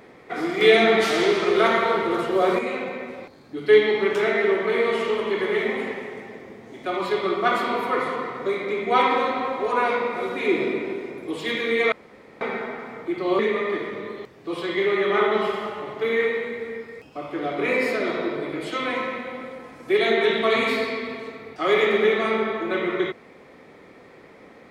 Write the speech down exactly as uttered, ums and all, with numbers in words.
Hoy día hay un relajo entre la ciudadanía y ustedes comprenderán que los medios son los que tenemos y estamos haciendo el máximo esfuerzo, veinticuatro horas al día, los siete días a la semana y todavía no tengo. Entonces quiero llamarlos a ustedes, parte de la prensa, de las comunicaciones de la, del país, a ver este tema, una perspectiva.